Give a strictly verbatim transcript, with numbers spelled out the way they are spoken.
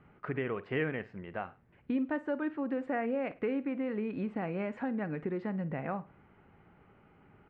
그대로 재현했습니다. 임파서블 푸드사의 데이비드 리 이사의 설명을 들으셨는데요.